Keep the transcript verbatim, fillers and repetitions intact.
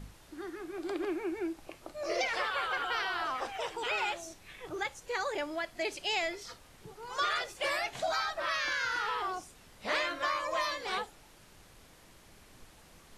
This, let's tell him what this is. Monster Clubhouse! M O N S